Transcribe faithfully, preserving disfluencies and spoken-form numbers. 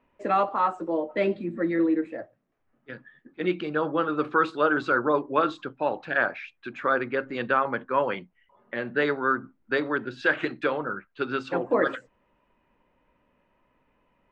it all possible. Thank you for your leadership. Yeah, Kanika, you know, one of the first letters I wrote was to Paul Tash to try to get the endowment going, and they were they were the second donor to this whole project.